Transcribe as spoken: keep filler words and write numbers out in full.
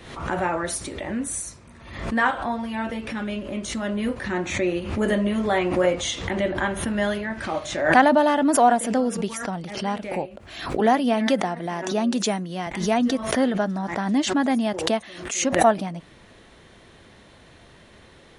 of our students. Not only are they coming into a new country with a new language and an unfamiliar culture. Talabalarimiz orasida o'zbekistonliklar ko'p. Ular yangi davlat, yangi jamiyat, yangi til va notanish madaniyatga tushib qolgani